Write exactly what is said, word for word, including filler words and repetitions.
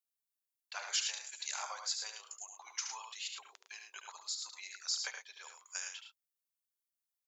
Dargestellt wird die Arbeitswelt und Wohnkultur, Dichtung und bildende Kunst sowie Aspekte der Umwelt.